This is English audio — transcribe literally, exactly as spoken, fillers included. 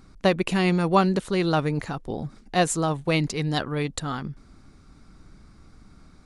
They became a wonderfully loving couple, as love went in that rude time.